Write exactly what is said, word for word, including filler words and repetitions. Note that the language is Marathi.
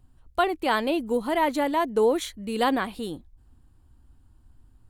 पण त्याने गुहराजाला दोष दिला नाही.